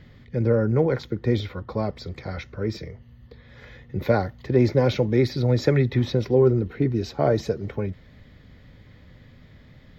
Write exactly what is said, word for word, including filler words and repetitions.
and there are no expectations for a collapse in cash pricing. In fact, today's national base is only seventy-two cents lower than the previous high set in twenty